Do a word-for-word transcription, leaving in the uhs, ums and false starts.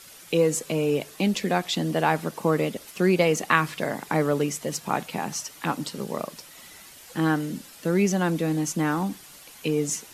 is a introduction that I've recorded three days after I released this podcast out into the world. Um, the reason I'm doing this now is